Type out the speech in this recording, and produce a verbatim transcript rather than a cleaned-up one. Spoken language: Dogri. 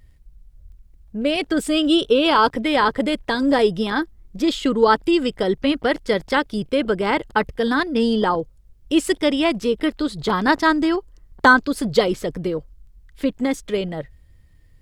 में तुसें गी एह् आखदे आखदे तंग आई गेआं जे शुरुआती विकल्पें पर चर्चा कीते बगैर अटकलां नेईं लाओ, इस करियै जेकर तुस जाना चांह्दे ओ तां तुस जाई सकदे ओ। Fitness trainer